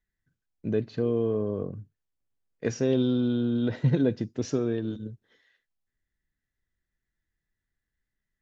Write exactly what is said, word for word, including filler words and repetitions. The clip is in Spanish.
De hecho, es el, lo chistoso del...